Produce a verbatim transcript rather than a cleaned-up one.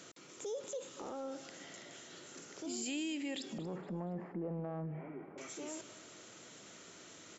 зиверт двусмысленно.